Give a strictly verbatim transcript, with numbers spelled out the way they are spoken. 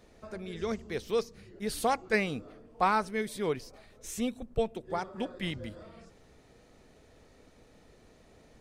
milhões de pessoas e só tem, paz, meus senhores, cinco vírgula quatro do P I B.